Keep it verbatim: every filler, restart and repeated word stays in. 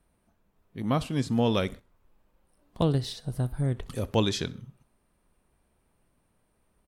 Mastering is more like polish, as I've heard. Yeah, polishing.